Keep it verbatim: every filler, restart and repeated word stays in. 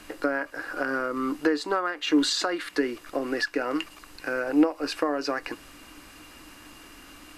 that um, there's no actual safety on this gun, uh, not as far as I can